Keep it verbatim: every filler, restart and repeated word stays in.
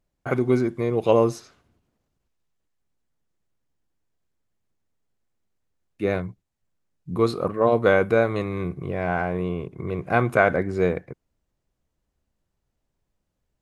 واحد وجزء اتنين وخلاص. جامد. الجزء الرابع ده من يعني من امتع الاجزاء.